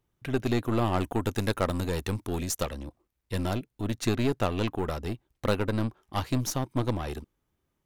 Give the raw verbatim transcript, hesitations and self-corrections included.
കെട്ടിടത്തിലേക്കുള്ള ആൾക്കൂട്ടത്തിന്റെ കടന്നുകയറ്റം പോലീസ് തടഞ്ഞു. എന്നാൽ ഒരു ചെറിയ തള്ളൽ കൂടാതെ പ്രകടനം അഹിംസാത്മകമായിരുന്നു.